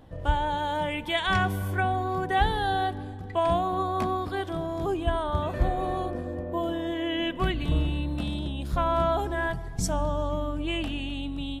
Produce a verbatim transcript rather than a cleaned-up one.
برگ افرادت باغ رویاها، بلبلی میخواند سایه